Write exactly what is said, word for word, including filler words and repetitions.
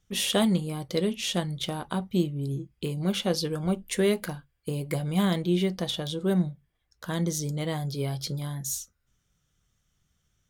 Ekishushani yateera ekishushani kya apo ibiri emwe eshazirwemu ekicweka eyegami aha ndiijo etashazirwemu kandi ziine erangi ya kinyaatsi.